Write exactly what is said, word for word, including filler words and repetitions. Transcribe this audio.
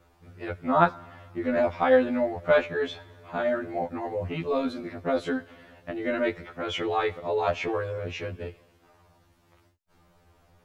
If not, you're going to have higher than normal pressures, higher than normal heat loads in the compressor, and you're going to make the compressor life a lot shorter than it should be.